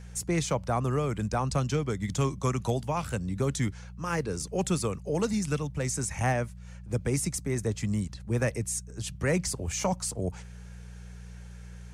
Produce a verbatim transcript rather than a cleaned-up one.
Spare Shop down the road in downtown Joburg. You can go to Goldwagen, you go to Midas, AutoZone. All of these little places have the basic spares that you need, whether it's brakes or shocks or